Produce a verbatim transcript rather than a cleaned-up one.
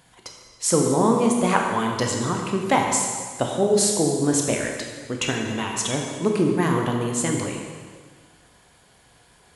So long as that one does not confess, the whole school must bear it, returned the master, looking round on the assembly.